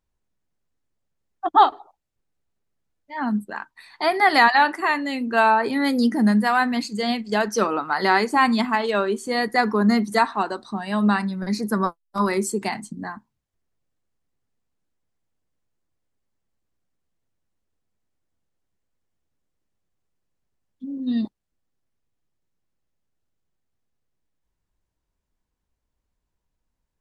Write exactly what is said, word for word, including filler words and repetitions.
这样子啊，哎，那聊聊看那个，因为你可能在外面时间也比较久了嘛，聊一下你还有一些在国内比较好的朋友吗？你们是怎么维系感情的？嗯